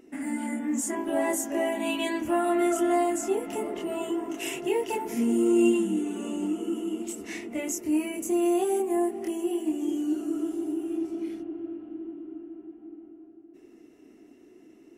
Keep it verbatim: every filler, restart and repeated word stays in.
Some grass burning in promised lands you can drink, you can feast. There's beauty in your being.